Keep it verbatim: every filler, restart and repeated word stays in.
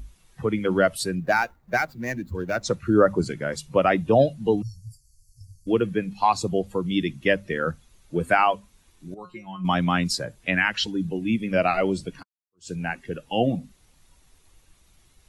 putting the reps in, that that's mandatory. That's a prerequisite, guys. But I don't believe it would have been possible for me to get there without working on my mindset and actually believing that I was the kind of person that could own